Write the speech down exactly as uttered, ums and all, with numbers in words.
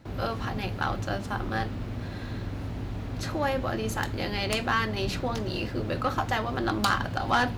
เออแผนกเราจะสามารถช่วยบริษัทยังไงได้บ้างในช่วงนี้คือเบลก็เข้าใจว่ามันลำบากแต่ว่า